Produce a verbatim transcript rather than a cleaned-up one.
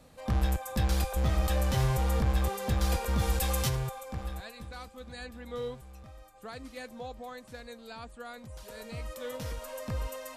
And he starts with an entry move. Trying to get more points than in the last runs. Uh, next loop.